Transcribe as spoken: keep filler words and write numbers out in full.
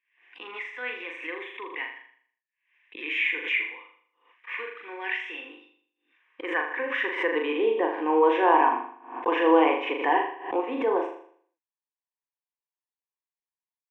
И не стой, если уступят. Еще чего, фыркнул Арсений. Из открывшихся дверей дохнуло жаром. Пожилая чета увидела